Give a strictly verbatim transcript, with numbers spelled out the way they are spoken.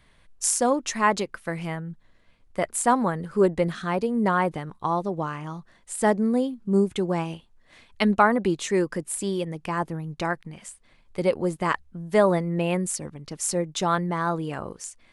So tragic for him that someone who had been hiding nigh them all the while suddenly moved away, and Barnaby True could see in the gathering darkness that it was that villain manservant of Sir John Malyoe's,